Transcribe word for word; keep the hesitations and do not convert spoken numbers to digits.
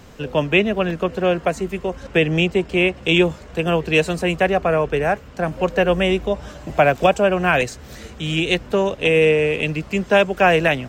El convenio con Helicópteros del Pacífico permite que ellos tengan autorización sanitaria para operar transporte aeromédico para cuatro aeronaves, y esto eh, en distintas épocas del año.